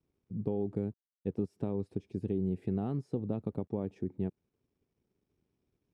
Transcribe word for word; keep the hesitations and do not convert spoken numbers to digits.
долго это ставилось с точки зрения финансов, да, как оплачивать необходимые